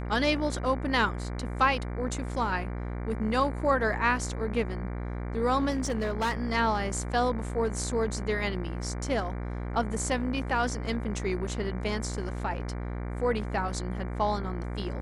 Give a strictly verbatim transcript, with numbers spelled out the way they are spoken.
Unable to open out, to fight, or to fly, with no quarter asked or given, the Romans and their Latin allies fell before the swords of their enemies, till, of the seventy thousand infantry which had advanced to the fight, forty thousand had fallen on the field.